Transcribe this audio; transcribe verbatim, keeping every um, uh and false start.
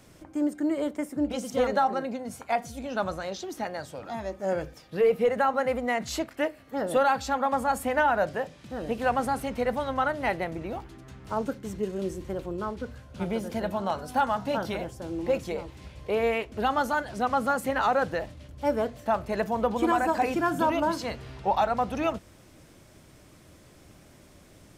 Gittiğimiz günü ertesi gün Biz Feride ablanın günü, ertesi gün Ramazan yarışı mı senden sonra? Evet. Evet. Feride ablanın evinden çıktık. Evet. Sonra akşam Ramazan seni aradı. Evet. Peki Ramazan senin telefon numaranı nereden biliyor? Aldık biz birbirimizin telefonunu aldık. Birbirimizin telefonunu aldınız. Tamam peki. Peki. Ee, Ramazan Ramazan seni aradı. Evet. Tamam telefonda bu Kiraz numara kayıt duruyor mu? Şey, o arama duruyor mu?